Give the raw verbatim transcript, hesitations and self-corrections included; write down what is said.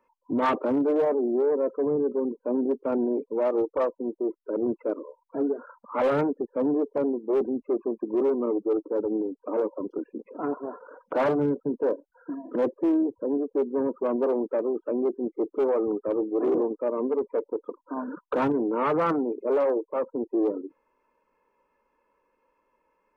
మా తండ్రి గారు ఏ రకమైనటువంటి సంగీతాన్ని వారు ఉపాసన ధరించారో అలాంటి సంగీతాన్ని బోధించేటువంటి గురువు నాకు దొరికాడని నేను చాలా సంతోషించాను. కారణం ఏంటంటే ప్రతి సంగీత విద్వాంసులు అందరూ ఉంటారు, సంగీతం చెప్పే వాళ్ళు ఉంటారు, గురువులు ఉంటారు, అందరూ చెప్పేస్తారు. కానీ నాదాన్ని ఎలా ఉపాసన చేయాలి,